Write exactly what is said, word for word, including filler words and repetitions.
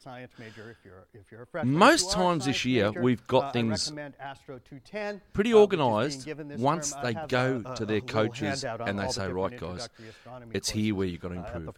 science major if you're if you're a freshman. Most you times this year, major, we've got uh, things pretty organised uh, once they go to their coaches and they say, right, guys, it's here where you've got to improve. Uh,